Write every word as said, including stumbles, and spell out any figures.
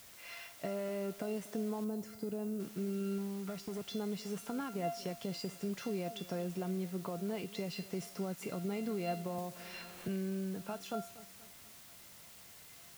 To jest ten moment, w którym właśnie zaczynamy się zastanawiać, jak ja się z tym czuję, czy to jest dla mnie wygodne i czy ja się w tej sytuacji odnajduję, bo patrząc